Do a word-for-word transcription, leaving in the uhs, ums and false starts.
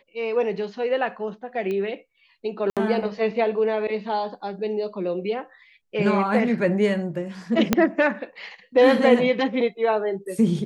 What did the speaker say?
eh, bueno, yo soy de la costa Caribe, en Colombia, no Ah, sé si alguna vez has, has venido a Colombia, eh, no, es pero mi pendiente. debes venir definitivamente. Sí.